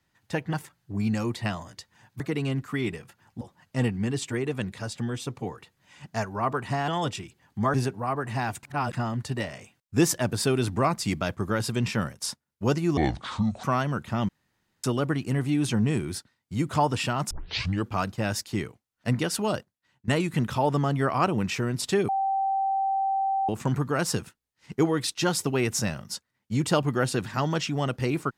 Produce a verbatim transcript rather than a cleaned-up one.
Technuff, we know talent. Marketing and creative, and administrative and customer support. At Robert Half Technology, visit robert half dot com today. This episode is brought to you by Progressive Insurance. Whether you love true crime or comedy, celebrity interviews or news, you call the shots in your podcast queue. And guess what? Now you can call them on your auto insurance too. From Progressive. It works just the way it sounds. You tell Progressive how much you want to pay for